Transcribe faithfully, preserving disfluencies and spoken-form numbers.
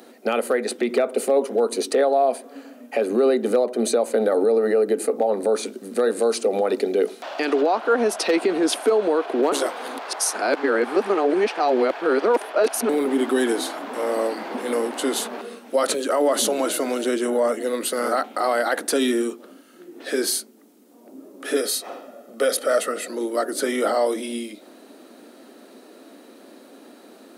not afraid to speak up to folks, works his tail off, has really developed himself into a really, really good football and vers very versatile in what he can do. And Walker has taken his film work one side here. I wish, however, they're going to be the greatest. Um, you know, just watching, I watch so much film on J J Watt, you know what I'm saying? I, I, I could tell you his, his best pass rush move. I could tell you how he